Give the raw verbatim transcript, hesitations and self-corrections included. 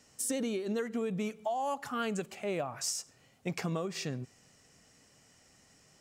city, and there would be all kinds of chaos and commotion.